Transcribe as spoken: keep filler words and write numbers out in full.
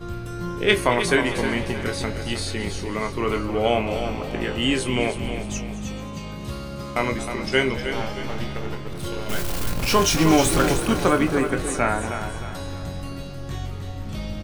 e fa una serie di commenti interessantissimi sulla natura dell'uomo, materialismo, stanno distruggendo la vita delle persone. Ciò ci dimostra che tutta la vita di Pezzana